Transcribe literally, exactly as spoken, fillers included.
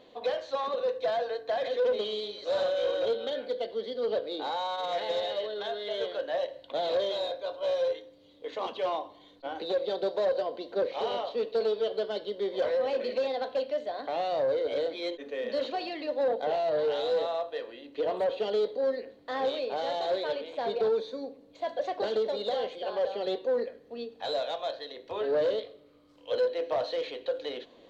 Quelle cendre cale ta chemise? Le même que ta cousine aux amis. Ah, le oui, même oui. Je le connais. Ah, oui. Puis après, échantillon. Hein? Puis il y a viande au bord dans picochon, ah. Dessus, t'as les verres de vin qui buvent. Oui, il devait y en avoir quelques-uns. Ah oui, oui. De joyeux lurons. Ah oui, oui. Ah, ben oui. Puis ramassions les poules. Ah oui, j'ai entendu parler de ça. Puis d'au-sous. Dans les villages, ils ramassions les poules. Oui. Alors, ramasser les poules. Oui. On était passé chez toutes les